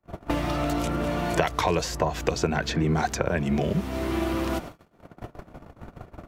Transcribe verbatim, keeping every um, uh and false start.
that colour stuff doesn't actually matter anymore.